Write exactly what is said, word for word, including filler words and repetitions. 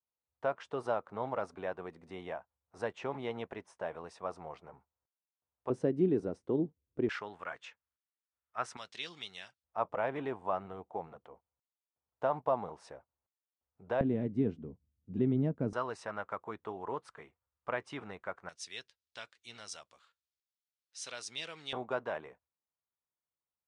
Так что за окном разглядывать, где я, зачем я не представилось возможным. Посадили за стол, пришел врач. Осмотрел меня, оправили в ванную комнату. Там помылся. Дали одежду. Для меня казалась она какой-то уродской, противной как на цвет, так и на запах. С размером не угадали.